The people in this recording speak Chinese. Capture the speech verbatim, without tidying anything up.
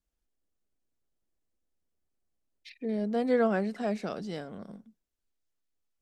是，但这种还是太少见了。